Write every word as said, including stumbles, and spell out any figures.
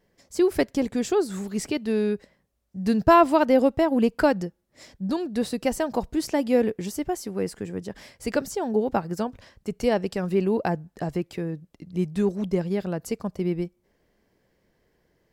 Si vous faites quelque chose, vous risquez de, de ne pas avoir des repères ou les codes. Donc, de se casser encore plus la gueule. Je sais pas si vous voyez ce que je veux dire. C'est comme si, en gros, par exemple, t'étais avec un vélo à, avec euh, les deux roues derrière, là, tu sais, quand t'es bébé.